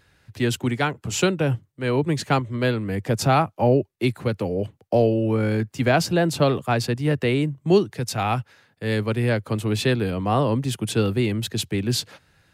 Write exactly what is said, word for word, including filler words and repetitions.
bliver skudt i gang på søndag med åbningskampen mellem Katar og Ecuador. Og øh, diverse landshold rejser de her dage mod Katar, øh, hvor det her kontroversielle og meget omdiskuterede V M skal spilles.